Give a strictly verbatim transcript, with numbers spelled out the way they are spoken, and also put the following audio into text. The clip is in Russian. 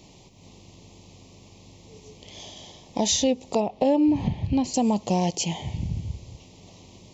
ошибка м на самокате